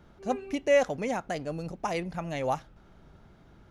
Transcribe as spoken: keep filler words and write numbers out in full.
ถ้าพี่เต้เขาไม่อยากแต่งกับมึงเขาไปมึงทำไงวะ